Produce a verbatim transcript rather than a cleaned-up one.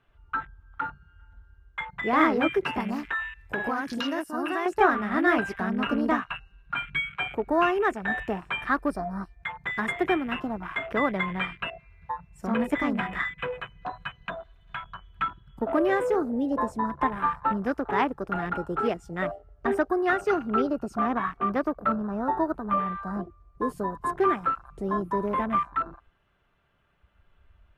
やあ、よく来たね。ここは君が存在してはならない時間の国だ。ここは今じゃなくて過去じゃない。明日でもなければ今日でもない。そんな世界なんだ。ここに足を踏み入れてしまったら二度と帰ることなんてできやしない。あそこに足を踏み入れてしまえば二度とここに迷うこともなんてない。嘘をつくなよ、ツイードルーダメ。